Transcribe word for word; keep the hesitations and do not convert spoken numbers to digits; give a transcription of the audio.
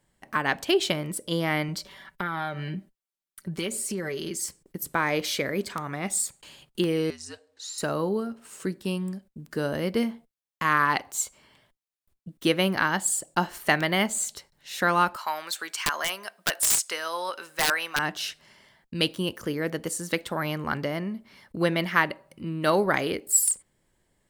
adaptations. And um, this series, it's by Sherry Thomas, is so freaking good at giving us a feminist Sherlock Holmes retelling, but still very much making it clear that this is Victorian London. Women had no rights.